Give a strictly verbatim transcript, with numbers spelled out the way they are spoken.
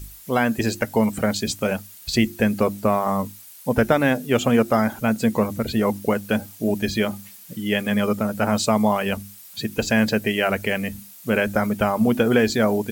läntisestä konferenssista ja sitten tota, otetaan ne, jos on jotain läntisen konferenssin joukkueiden uutisia jne, niin otetaan ne tähän samaan ja sitten sen setin jälkeen niin vedetään mitä on muita yleisiä uutisia.